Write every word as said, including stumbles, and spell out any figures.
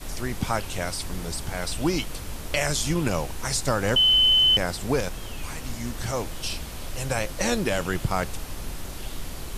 three podcasts from this past week. As you know, I start every podcast with, why do you coach? And I end every podcast